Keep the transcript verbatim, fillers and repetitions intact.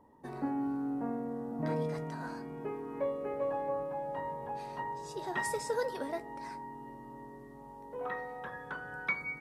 ありがとう。幸せそうに笑った。